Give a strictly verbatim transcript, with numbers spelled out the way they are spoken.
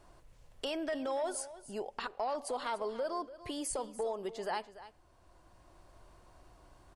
In the nose, you also have a little piece of bone which is actually